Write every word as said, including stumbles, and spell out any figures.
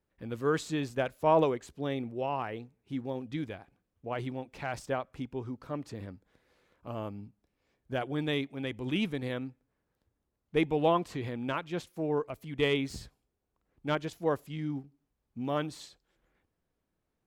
And the verses that follow explain why he won't do that, why he won't cast out people who come to him. Um, that when they when they believe in him, they belong to him, not just for a few days, not just for a few months,